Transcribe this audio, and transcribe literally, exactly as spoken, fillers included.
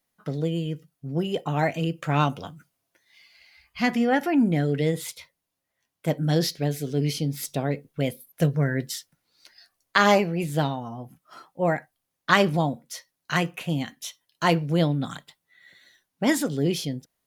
believe we are a problem. Have you ever noticed that most resolutions start with the words, I resolve, or I won't, I can't, I will not? Resolutions